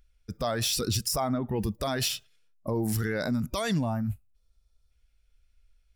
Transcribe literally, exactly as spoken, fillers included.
details. Er staan ook wel details over uh, en een timeline.